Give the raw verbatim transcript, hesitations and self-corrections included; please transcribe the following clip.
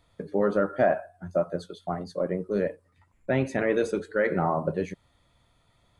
DeFore is our pet. I thought this was funny, so I'd include it. Thanks, Henry. This looks great and all, but does your